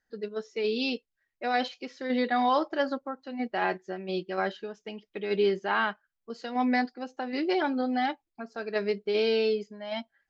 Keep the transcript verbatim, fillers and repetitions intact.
de você ir, eu acho que surgirão outras oportunidades, amiga. Eu acho que você tem que priorizar o seu momento que você está vivendo, né? A sua gravidez, né?